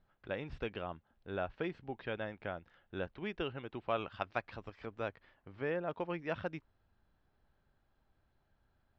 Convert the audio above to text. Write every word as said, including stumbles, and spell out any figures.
לאינסטגרם, לפייסבוק שעדיין כאן, לטוויטר שמתופעל חזק חזק חזק, ולעקוב יחד איתי